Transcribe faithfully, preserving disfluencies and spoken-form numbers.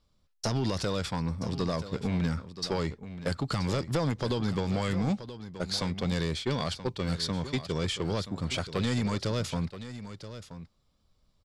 Zabudla telefón v dodávke u mňa, svoj. Ja kúkam, ve- veľmi podobný bol môjmu, tak som to neriešil, až potom, jak som ho chytil, išiel volať, kúkam, však to nie je môj telefón.